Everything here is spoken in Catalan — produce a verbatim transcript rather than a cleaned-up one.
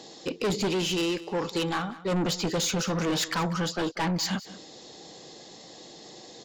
és dirigir i coordinar la investigació sobre les causes del càncer.